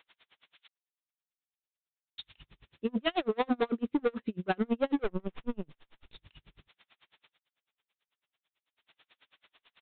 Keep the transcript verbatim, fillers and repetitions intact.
Ǹjẹ́ ìwọ mọ ibi tí mo fi ìgbànú yẹ́lò mi sí yìí?